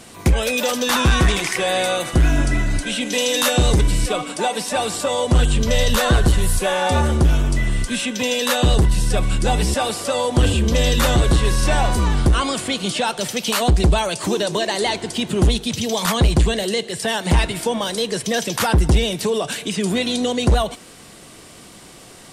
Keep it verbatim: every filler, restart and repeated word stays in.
No, you don't believe in yourself. You should be in love with yourself. Love yourself so much you made love to yourself. You should be in love with yourself. Love yourself so much you made love to yourself. I'm a freaking shark, a freaking ugly barracuda, but I like to keep it real, keep you one hundred. When I liquor, say I'm happy for my niggas, Nelson, Prodigy, and Tula. If you really know me well,